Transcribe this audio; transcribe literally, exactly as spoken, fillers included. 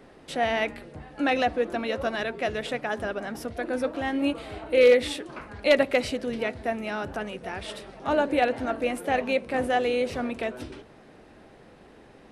Meglepődtem, hogy a tanárok kedvesek, általában nem szoktak azok lenni, és érdekessé tudják tenni a tanítást. Alapjáraton a pénztárgépkezelés, amiket